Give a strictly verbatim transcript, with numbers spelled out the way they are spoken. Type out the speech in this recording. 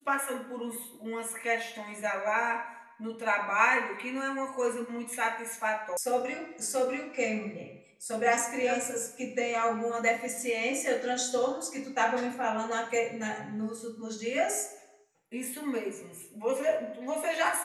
passando por uns, umas questões lá no trabalho que não é uma coisa muito satisfatória. Sobre, sobre o que, mulher? Sobre as crianças que têm alguma deficiência, transtornos que tu estava me falando na, na, nos últimos dias? Isso mesmo. Você, você já